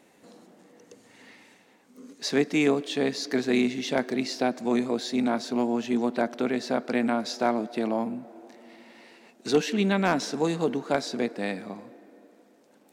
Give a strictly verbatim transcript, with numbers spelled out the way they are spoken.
Svätý Otče, skrze Ježiša Krista, Tvojho Syna, slovo života, ktoré sa pre nás stalo telom, zošli na nás svojho Ducha Svätého.